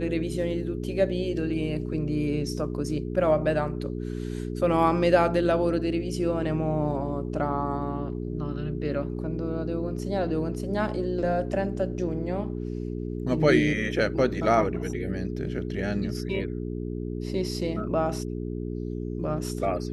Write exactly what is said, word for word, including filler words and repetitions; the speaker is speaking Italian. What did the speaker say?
le revisioni di tutti i capitoli e quindi sto così. Però vabbè, tanto sono a metà del lavoro di revisione, mo tra... no, non è vero, quando la devo consegnare, la devo consegnare il trenta giugno. Ma poi, cioè, poi ti lauri praticamente, cioè triennio sì, finito. Sì, sì, ah. basta. Basta. Basta.